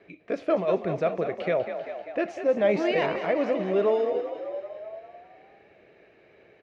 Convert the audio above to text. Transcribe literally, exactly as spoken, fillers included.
This film opens up with a kill. That's the nice oh, yeah. thing. I was a little